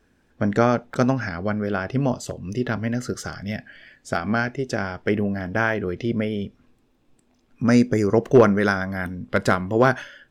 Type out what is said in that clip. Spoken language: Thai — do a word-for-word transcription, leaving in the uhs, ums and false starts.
มันก็ก็ต้องหาวันเวลาที่เหมาะสมที่ทำให้นักศึกษาเนี่ยสามารถที่จะไปดูงานได้โดยที่ไม่ไม่ไปรบกวนเวลางานประจำเพราะว่า